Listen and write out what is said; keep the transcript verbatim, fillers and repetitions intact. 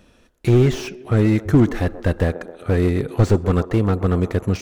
és küldhettetek azokban a témákban, amiket most